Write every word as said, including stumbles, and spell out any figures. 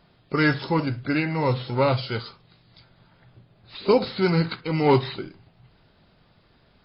происходит перенос ваших собственных эмоций